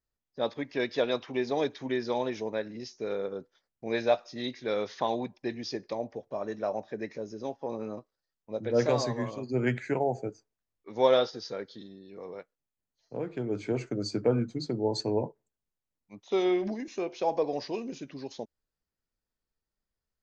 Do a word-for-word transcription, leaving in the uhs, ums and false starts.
C'est un truc euh, qui revient tous les ans et tous les ans, les journalistes euh, font des articles euh, fin août, début septembre pour parler de la rentrée des classes des enfants. Nanana. On appelle ça D'accord, c'est quelque un- chose de récurrent en fait. Voilà, c'est ça qui. Ouais, ouais. Ah, ok, bah tu vois, je connaissais pas du tout, c'est bon à savoir. C'est- Oui, ça ne sert à pas grand-chose, mais c'est toujours sympa.